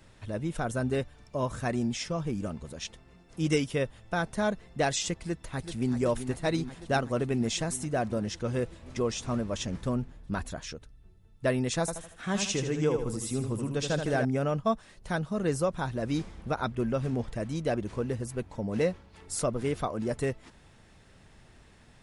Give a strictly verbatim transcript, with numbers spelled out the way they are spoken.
پهلوی فرزند آخرین شاه ایران گذاشت. ایده‌ای که بعدتر در شکل تکوین یافته تری در قالب نشستی در دانشگاه جورج تاون واشنگتن مطرح شد. در این نشست هشت چهره اپوزیسیون حضور داشتند که در میان آنها تنها رضا پهلوی و عبدالله مهتدی دبیرکل حزب کموله، سابقه فعالیت